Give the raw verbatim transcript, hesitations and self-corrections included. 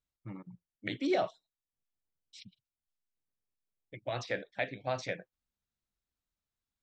嗯，没必要，挺花钱的，还挺花钱的。